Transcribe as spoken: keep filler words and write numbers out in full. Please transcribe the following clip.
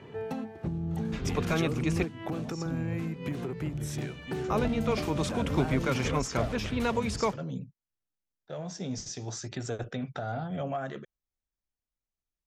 Spotkanie dwudziestego... Ale nie doszło do skutku. Piłkarze Śląska wyszli na boisko. Então, assim, se você quiser tentar, é uma área